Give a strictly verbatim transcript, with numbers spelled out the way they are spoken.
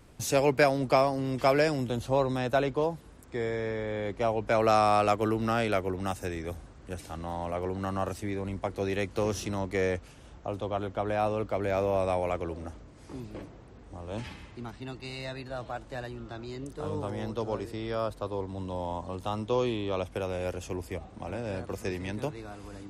Se ha golpeado un, ca- un cable, un tensor metálico que, que ha golpeado la, la columna y la columna ha cedido. Ya está, no, la columna no ha recibido un impacto directo, sino que al tocar el cableado, el cableado ha dado a la columna. Uh-huh. ¿Vale? Imagino que habéis dado parte al ayuntamiento. Ayuntamiento, policía, está todo el mundo al tanto y a la espera de resolución, ¿vale? Del procedimiento.